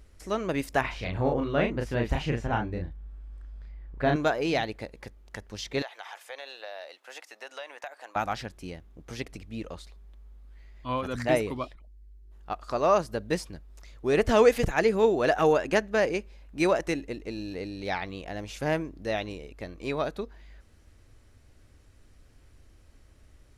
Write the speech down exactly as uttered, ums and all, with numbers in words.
اصلا ما بيفتحش، يعني هو اونلاين بس ما بيفتحش الرساله عندنا. وكان بقى ايه يعني، ك- كانت كانت مشكله. احنا عارفين البروجكت الديدلاين بتاعه كان بعد عشر ايام، وبروجكت كبير اصلا. اه دبسكوا فتخيل. بقى. آه خلاص دبسنا، ويا ريتها وقفت عليه هو. لا هو جت بقى ايه، جه وقت ال ال ال ال يعني انا مش فاهم ده يعني كان ايه وقته.